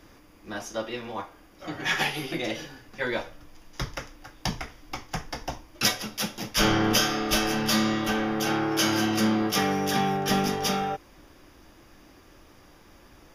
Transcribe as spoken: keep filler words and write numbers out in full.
mess it up even more. Alright. Okay, here we go.